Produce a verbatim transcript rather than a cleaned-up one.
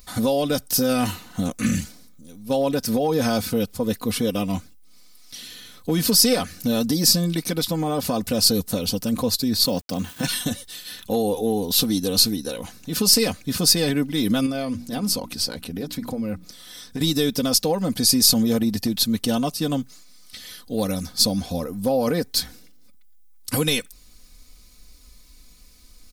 valet, eh, valet var ju här för ett par veckor sedan och, och vi får se. Dieseln lyckades de i alla fall pressa upp här så att den kostar ju satan och, och så vidare och så vidare. Vi får se, vi får se hur det blir. Men eh, en sak är säker, det är att vi kommer rida ut den här stormen precis som vi har ridit ut så mycket annat genom åren som har varit. Hörrni,